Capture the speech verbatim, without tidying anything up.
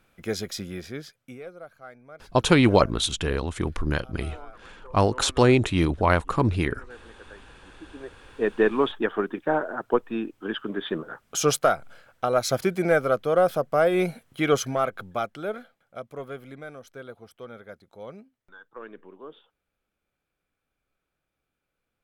I'll tell you what, Missus Dale, if you'll permit me. I'll explain to you why I've come here. Εντελώς διαφορετικά από ό,τι βρίσκονται σήμερα. Σωστά. Αλλά σε αυτή την έδρα τώρα θα πάει κύριος Μάρκ Μπάτλερ, προβεβλημένος τέλεχος των εργατικών. Πρώην υπουργός.